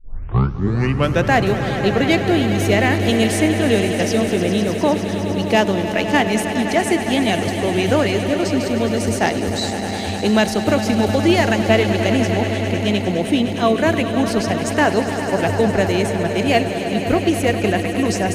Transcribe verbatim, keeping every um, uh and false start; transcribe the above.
Según el mandatario, el proyecto iniciará en el Centro de Orientación Femenino C O F, ubicado en Fraijanes, y ya se tiene a los proveedores de los insumos necesarios. En marzo próximo podría arrancar el mecanismo que tiene como fin ahorrar recursos al Estado por la compra de ese material y propiciar que las reclusas